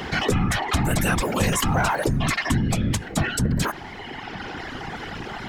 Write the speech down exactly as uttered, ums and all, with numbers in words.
The devil wears Prada.